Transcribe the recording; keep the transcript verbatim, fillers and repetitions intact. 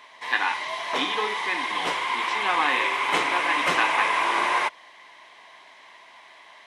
から黄色い線の内側へお下がりください。